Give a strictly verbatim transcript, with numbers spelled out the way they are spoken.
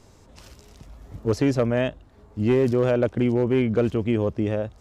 उसी समय ये जो है लकड़ी वो भी गल चुकी होती है।